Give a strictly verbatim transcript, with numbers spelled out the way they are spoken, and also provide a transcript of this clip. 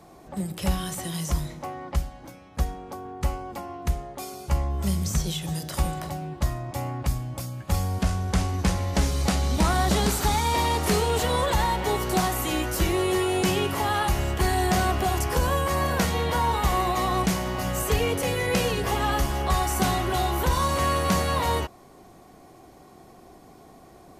Mon cœur a ses raisons. Même si je me trompe.